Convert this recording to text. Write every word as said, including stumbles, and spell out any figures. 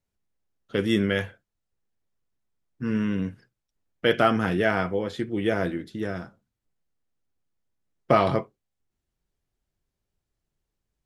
เคยได้ยินไหมอืมไปตามหาย่าเพราะว่าชิบูย่าอยู่ที่ย่าเปล่าครับ